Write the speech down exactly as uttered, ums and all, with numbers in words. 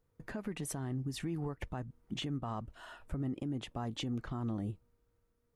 The cover design was reworked by Jim Bob from an image by Jim Connolly.